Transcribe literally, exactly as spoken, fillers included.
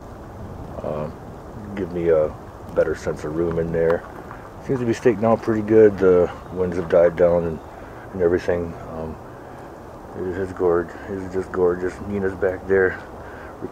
Um, give me a better sense of room in there. Seems to be staking out pretty good. The winds have died down and, and everything. Um, it is gorgeous. It is just gorgeous. Nina's back there